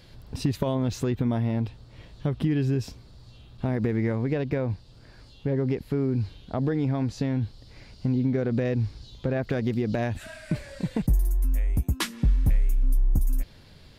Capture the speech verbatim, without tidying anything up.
She's falling asleep in my hand. How cute is this? Alright, baby girl, we gotta go. We gotta go get food. I'll bring you home soon, and you can go to bed, but after I give you a bath.